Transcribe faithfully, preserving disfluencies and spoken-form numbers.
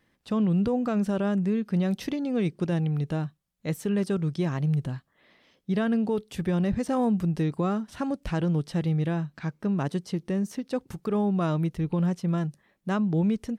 전 운동 강사라 늘 그냥 추리닝을 입고 다닙니다. 애슬레저 룩이 아닙니다. 일하는 곳 주변의 회사원분들과 사뭇 다른 옷차림이라 가끔 마주칠 땐 슬쩍 부끄러운 마음이 들곤 하지만 난 몸이 튼,